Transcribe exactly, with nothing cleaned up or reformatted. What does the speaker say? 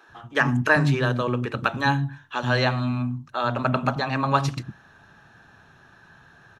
yang tren sih, atau lebih tepatnya hal-hal yang uh, tempat-tempat yang emang wajib